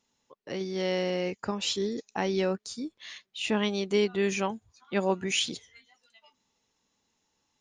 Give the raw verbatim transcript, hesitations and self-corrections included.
et Kōichi Aoki sur une idée de Jun Urobuchi.